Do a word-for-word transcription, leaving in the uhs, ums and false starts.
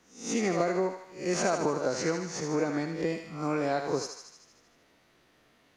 Sin embargo, esa aportación seguramente no le ha costado